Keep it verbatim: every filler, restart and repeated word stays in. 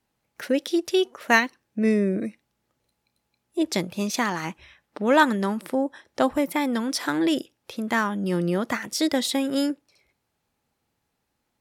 Clickety-clack-moo。 一整天下来，伯朗农夫都会在农场里听到牛牛打字的声音。